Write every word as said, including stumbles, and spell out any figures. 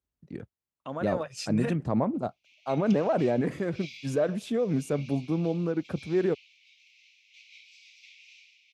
diyor. Ama ne Ya var içinde? anneciğim tamam da ama ne var yani? Güzel bir şey olmuş. Sen bulduğum onları katı veriyor.